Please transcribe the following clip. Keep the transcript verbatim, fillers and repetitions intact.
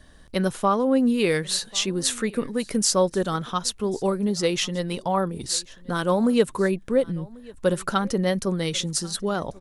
In the following years, she was frequently consulted on hospital organization in the armies, not only of Great Britain, but of continental nations as well.